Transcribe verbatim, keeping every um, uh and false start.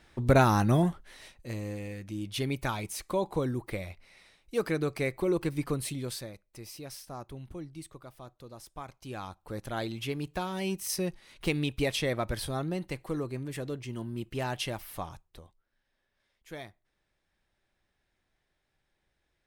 brano eh, di Jamie Tights, Coco e Luque. Io credo che quello che vi consiglio sette sia stato un po' il disco che ha fatto da spartiacque tra il Jamie Tights, che mi piaceva personalmente, e quello che invece ad oggi non mi piace affatto. Cioè,